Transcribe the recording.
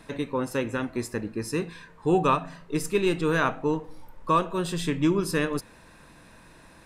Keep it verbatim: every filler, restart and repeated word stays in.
कि कौन सा एग्ज़ाम किस तरीके से होगा। इसके लिए जो है आपको कौन कौन से शेड्यूल्स हैं उस